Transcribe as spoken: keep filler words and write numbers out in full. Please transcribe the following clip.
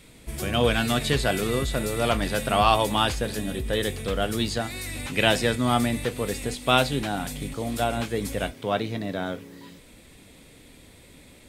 Bueno, buenas noches, saludos, saludos a la mesa de trabajo, máster, señorita directora Luisa. Gracias nuevamente por este espacio y nada, aquí con ganas de interactuar y generar